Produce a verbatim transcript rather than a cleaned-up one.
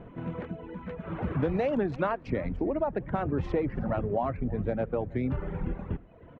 The name has not changed, but what about the conversation around Washington's N F L team?